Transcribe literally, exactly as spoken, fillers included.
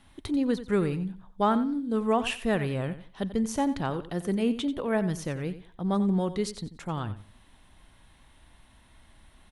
Mutiny was brewing. One, La Roche-Ferrier, had been sent out as an agent or emissary among the more distant tribe.